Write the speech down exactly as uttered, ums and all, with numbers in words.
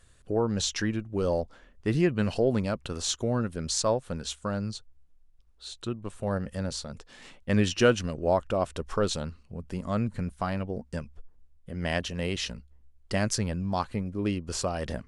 poor mistreated Will, that he had been holding up to the scorn of himself and his friends, stood before him innocent, and his judgment walked off to prison with the unconfinable imp, imagination, dancing in mocking glee beside him.